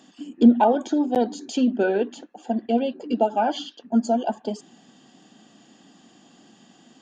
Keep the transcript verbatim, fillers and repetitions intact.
Im Auto wird T-Bird von Eric überrascht und soll auf dessen